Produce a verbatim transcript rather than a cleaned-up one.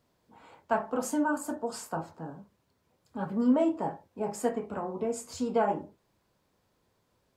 tak prosím vás se postavte a vnímejte, jak se ty proudy střídají.